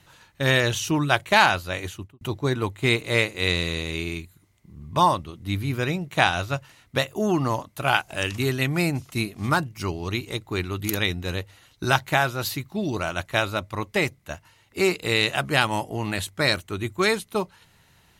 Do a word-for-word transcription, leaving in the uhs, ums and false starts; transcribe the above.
eh, sulla casa e su tutto quello che è eh, modo di vivere in casa, beh, uno tra gli elementi maggiori è quello di rendere la casa sicura, la casa protetta, e eh, abbiamo un esperto di questo,